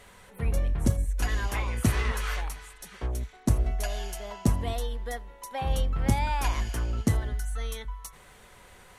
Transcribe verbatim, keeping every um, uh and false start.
remixes, kind of like Summerfest. Baby, baby, baby.